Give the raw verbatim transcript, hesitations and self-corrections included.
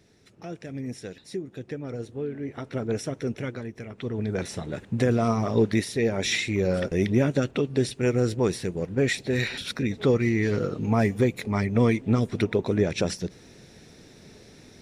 Alte amenințări. Sigur că tema războiului a traversat întreaga literatură universală. De la Odiseea și uh, Iliada, tot despre război se vorbește. Scriitorii uh, mai vechi, mai noi, n-au putut ocoli această